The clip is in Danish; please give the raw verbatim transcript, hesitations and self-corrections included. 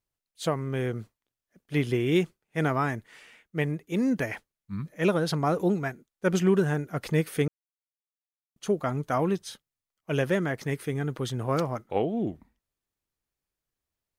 som øh, blev læge hen ad vejen. Men inden da, mm. allerede som meget ung mand, der besluttede han at knække fingre to gange dagligt, og lade være med at knække fingrene på sin højre hånd. Oh.